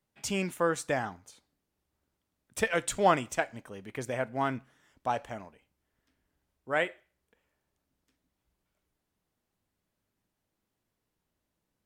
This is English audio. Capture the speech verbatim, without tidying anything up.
eighteen first downs. T- uh, twenty, technically, because they had one by penalty. Right?